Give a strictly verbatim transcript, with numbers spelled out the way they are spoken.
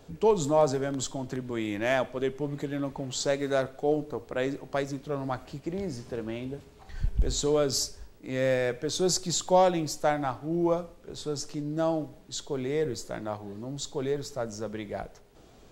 Todos nós devemos contribuir, né? O poder público ele não consegue dar conta, o país entrou numa crise tremenda, pessoas, é, pessoas que escolhem estar na rua, pessoas que não escolheram estar na rua, não escolheram estar desabrigado.